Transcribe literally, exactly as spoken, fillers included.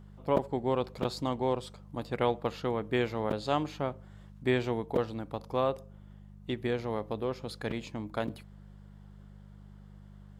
Отправку город Красногорск. Материал пошива бежевая замша, бежевый кожаный подклад и бежевая подошва с коричневым кантиком.